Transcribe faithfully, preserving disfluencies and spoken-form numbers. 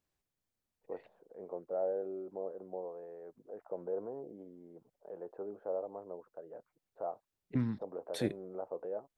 Pues encontrar el, mo- el modo de esconderme y el hecho de usar armas me gustaría. O sea, si por Mm, ejemplo estás sí, en la azotea